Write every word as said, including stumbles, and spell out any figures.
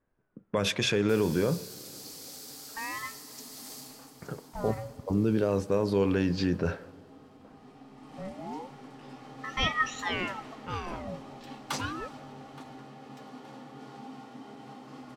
başka şeyler oluyor. O anda biraz daha zorlayıcıydı.